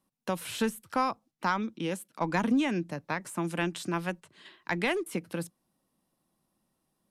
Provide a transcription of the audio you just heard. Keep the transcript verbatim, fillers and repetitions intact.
to wszystko tam jest ogarnięte, tak? Są wręcz nawet agencje, które